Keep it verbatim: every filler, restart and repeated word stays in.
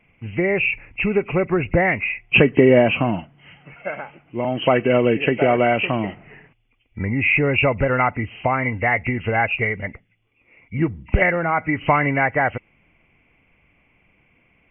Vish to the Clippers bench. Take their ass home. Long flight to L A. Take y'all ass home. I mean, you sure as hell better not be fining that dude for that statement. You better not be fining that guy for